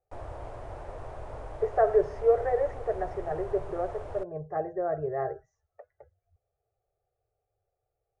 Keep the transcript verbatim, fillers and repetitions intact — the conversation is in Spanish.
Estableció redes internacionales de pruebas experimentales de variedades.